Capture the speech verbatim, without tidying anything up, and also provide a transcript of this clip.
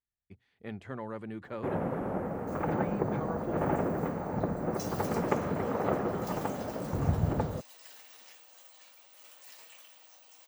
Internal Revenue Code. Three powerful...